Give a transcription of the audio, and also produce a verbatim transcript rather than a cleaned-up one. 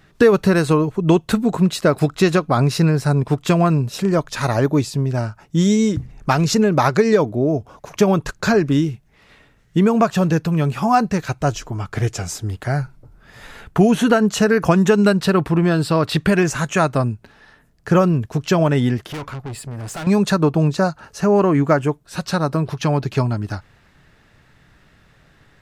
롯데호텔에서 노트북 훔치다 국제적 망신을 산 국정원 실력 잘 알고 있습니다. 이 망신을 막으려고 국정원 특활비 이명박 전 대통령 형한테 갖다 주고 막 그랬지 않습니까? 보수단체를 건전단체로 부르면서 집회를 사주하던 그런 국정원의 일 기억하고 있습니다. 쌍용차 노동자, 세월호 유가족 사찰하던 국정원도 기억납니다.